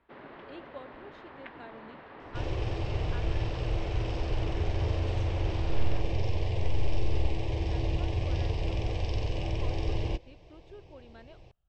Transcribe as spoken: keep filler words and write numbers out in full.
এই কঠোর শীতের কারণে প্রচুর পরিমাণে